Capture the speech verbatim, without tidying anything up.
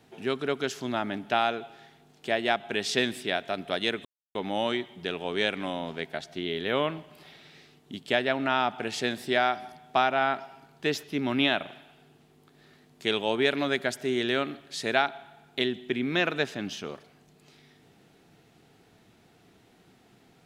Yo creo que es fundamental que haya presencia, tanto ayer como hoy, del Gobierno de Castilla y León y que haya una presencia para testimoniar que el Gobierno de Castilla y León será el primer defensor